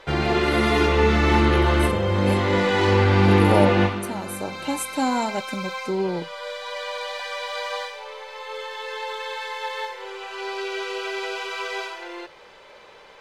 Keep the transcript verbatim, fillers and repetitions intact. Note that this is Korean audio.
이거 괜찮았어. 파스타 같은 것도